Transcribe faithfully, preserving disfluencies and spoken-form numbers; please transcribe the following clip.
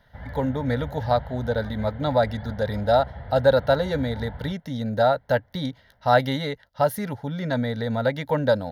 ಕೊಂಡು ಮೆಲುಕು ಹಾಕುವುದರಲ್ಲಿ ಮಗ್ನವಾಗಿದ್ದುದರಿಂದ ಅದರ ತಲೆಯ ಮೇಲೆ ಪ್ರೀತಿಯಿಂದ ತಟ್ಟಿ ಹಾಗೆಯೇ ಹಸಿರು ಹುಲ್ಲಿನ ಮೇಲೆ ಮಲಗಿಕೊಂಡನು.